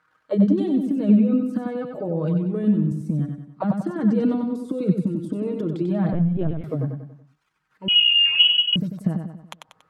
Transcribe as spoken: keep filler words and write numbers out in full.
Ɛdeɛ nti na wiem taa yɛkɔ anwummerɛ no nsia. Ataadeɛ no ho so yɛ tuntum ne dodoeɛ a ɛyɛ afra.